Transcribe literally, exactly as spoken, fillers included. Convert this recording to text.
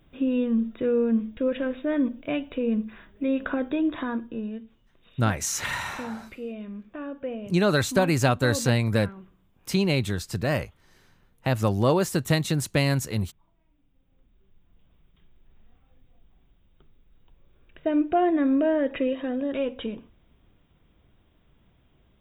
eighteenth June two thousand eighteen. Recording time is nice. ten p.m. You know, there's studies out there saying that teenagers today have the lowest attention spans in sample number three hundred eighteen.